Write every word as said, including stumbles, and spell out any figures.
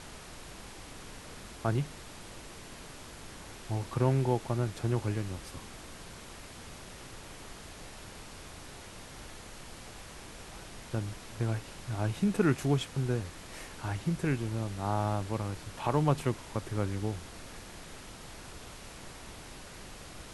아니? 어, 그런 것과는 전혀 관련이 없어. 일단 내가 히- 아, 힌트를 주고 싶은데 아 힌트를 주면 아 뭐라 그러지 바로 맞출 것 같아가지고